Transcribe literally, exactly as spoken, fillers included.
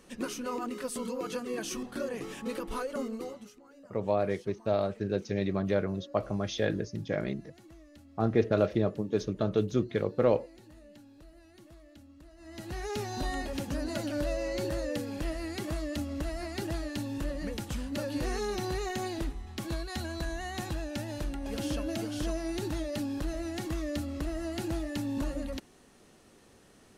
provare questa sensazione di mangiare uno spaccamascelle, sinceramente, anche se alla fine appunto è soltanto zucchero, però